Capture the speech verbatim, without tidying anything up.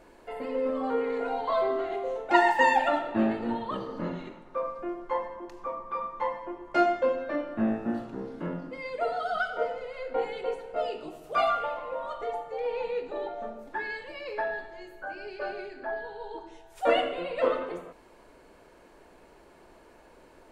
Fuori